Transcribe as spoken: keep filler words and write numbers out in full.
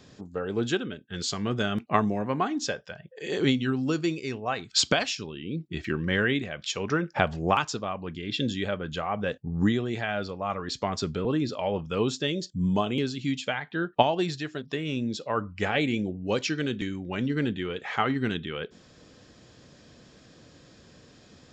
very legitimate. And some of them are more of a mindset thing. I mean, you're living a life, especially if you're married, have children, have lots of obligations. You have a job that really has a lot of responsibilities, all of those things. Money is a huge factor. All these different things are guiding what you're going to do, when you're going to do it, how you're going to do it.